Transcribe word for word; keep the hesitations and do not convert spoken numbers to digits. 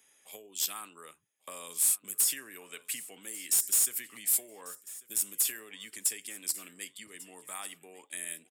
whole genre of material that people made specifically for this material that you can take in is going to make you a more valuable and